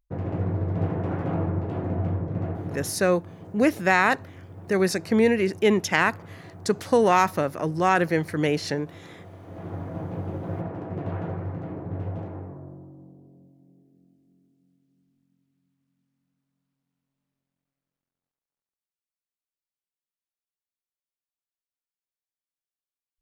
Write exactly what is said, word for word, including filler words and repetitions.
This. So with that, there was a community intact to pull off of a lot of information.